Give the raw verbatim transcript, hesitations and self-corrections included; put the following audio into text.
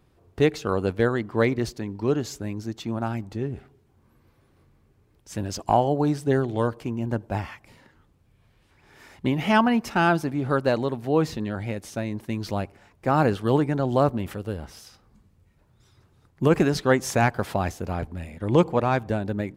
picture are the very greatest and goodest things that you and I do. Sin is always there lurking in the back. I mean, how many times have you heard that little voice in your head saying things like, God is really going to love me for this? Look at this great sacrifice that I've made. Or look what I've done to make